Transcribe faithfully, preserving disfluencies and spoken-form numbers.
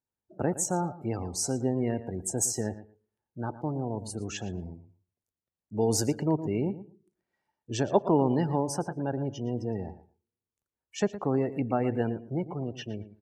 Predsa jeho sedenie pri ceste naplnilo vzrušením. Bol zvyknutý, že okolo neho sa takmer nič nedeje. Všetko je iba jeden nekonečný